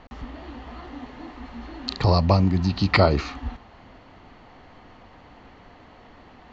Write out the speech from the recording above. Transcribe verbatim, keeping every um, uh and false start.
колобанга дикий кайф